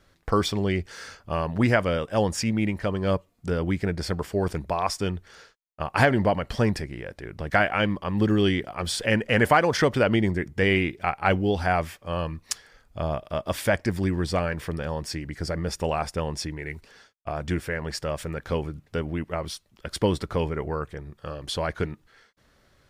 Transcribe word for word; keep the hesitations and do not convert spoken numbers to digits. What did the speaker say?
personally. Um, we have a L N C meeting coming up the weekend of December fourth in Boston. Uh, I haven't even bought my plane ticket yet, dude. Like I, I'm, I'm literally, I'm, and, and if I don't show up to that meeting, they, I, I will have, um, uh, effectively resigned from the L N C because I missed the last L N C meeting, uh, due to family stuff and the COVID that we, I was exposed to COVID at work. And, um, so I couldn't,